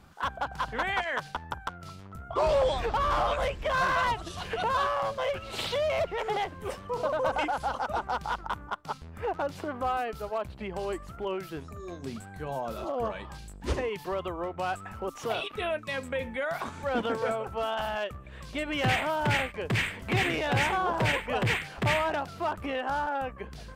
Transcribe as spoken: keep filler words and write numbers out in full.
Come here! Oh, oh my god! Oh my shit! I survived. I watched the whole explosion. Holy god, that's oh. bright. Hey, brother robot. What's up? How you doing there, big girl? Brother robot. Give me a hug. Give me a hug. I want a fucking hug.